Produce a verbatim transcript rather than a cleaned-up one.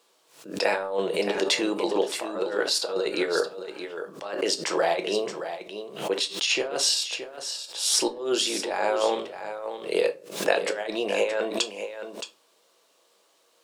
down into down the tube into a little farther so that your so that your butt is dragging, dragging, which just just slows you down. down. It that dragging hand hand